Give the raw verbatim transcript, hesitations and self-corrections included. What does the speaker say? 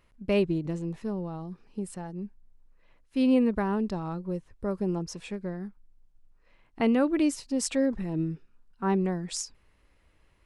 "Baby doesn't feel well," he said, feeding the brown dog with broken lumps of sugar. "And nobody's to disturb him. I'm nurse."